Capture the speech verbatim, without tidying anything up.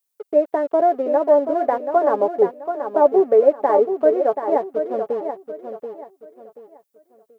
ସେ ତାଙ୍କର ଦୀନବନ୍ଧୁ ଡାକ ନାମକୁ ସବୁବେଳେ ତାରିଫ କରି ରଖି ଆସୁଛନ୍ତି।